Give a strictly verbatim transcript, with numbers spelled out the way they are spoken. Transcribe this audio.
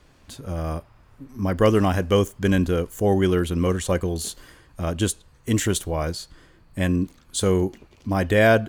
Uh, my brother and I had both been into four-wheelers and motorcycles, uh, just interest-wise. And so my dad